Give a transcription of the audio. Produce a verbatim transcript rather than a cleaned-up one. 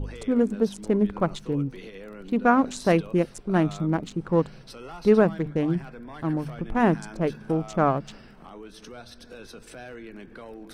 To Elizabeth's timid questions, she vouchsafed the explanation that she could do everything and was prepared to take full charge. I was dressed as a fairy in a gold